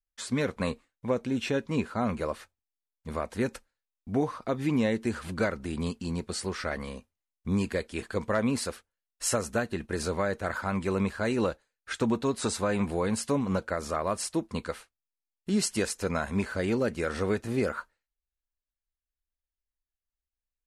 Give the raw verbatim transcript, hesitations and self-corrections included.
смертный, в отличие от них, ангелов. В ответ Бог обвиняет их в гордыне и непослушании. Никаких компромиссов. Создатель призывает архангела Михаила, чтобы тот со своим воинством наказал отступников. Естественно, Михаил одерживает верх.